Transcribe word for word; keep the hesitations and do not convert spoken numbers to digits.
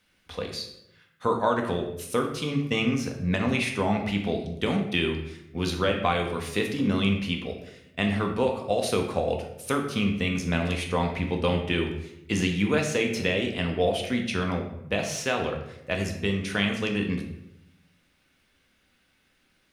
place. Her article, thirteen Things Mentally Strong People Don't Do, was read by over fifty million people, and her book, also called thirteen Things Mentally Strong People Don't Do, is a U S A Today and Wall Street Journal bestseller that has been translated into